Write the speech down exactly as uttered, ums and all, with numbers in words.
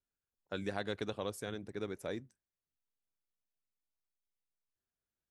هل دي حاجة كده خلاص يعني انت كده بقيت سعيد؟